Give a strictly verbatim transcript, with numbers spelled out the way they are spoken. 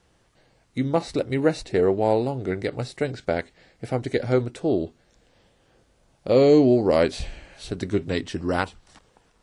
You must let me rest here a while longer and get my strength back, if I'm to get home at all." "Oh, all right," said the good-natured rat.